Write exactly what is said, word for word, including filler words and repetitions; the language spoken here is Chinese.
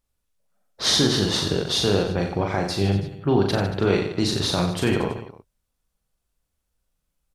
四十时是美国海军陆战队历史上最有